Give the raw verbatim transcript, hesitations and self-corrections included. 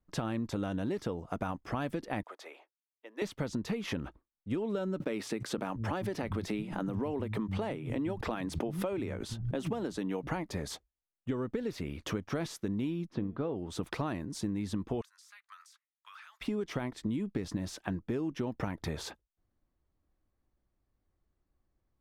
Time to learn a little about private equity. In this presentation, you'll learn the basics about private equity and the role it can play in your clients' portfolios, as well as in your practice. Your ability to address the needs and goals of clients in these important segments will help you attract new business and build your practice.